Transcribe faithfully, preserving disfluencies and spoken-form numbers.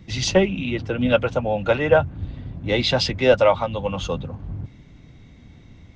dieciséis y él termina el préstamo con Calera y ahí ya se queda trabajando con nosotros.